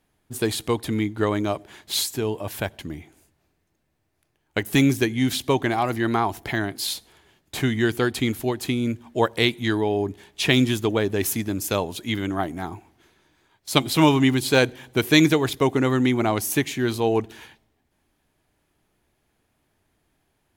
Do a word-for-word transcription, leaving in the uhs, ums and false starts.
they spoke to me growing up still affect me. Like things that you've spoken out of your mouth, parents, to your thirteen, fourteen, or eight-year-old changes the way they see themselves even right now. Some, some of them even said, the things that were spoken over me when I was six years old